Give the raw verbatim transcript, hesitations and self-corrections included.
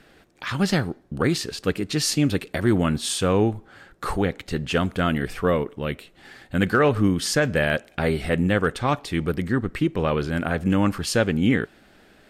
how is that racist? Like, it just seems like everyone's so quick to jump down your throat. Like, and the girl who said that I had never talked to, but the group of people I was in, I've known for seven years.